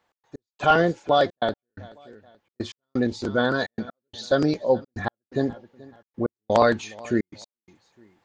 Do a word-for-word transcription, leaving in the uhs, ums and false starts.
This tyrant flycatcher is found in savanna and other semi-open habitat with large trees.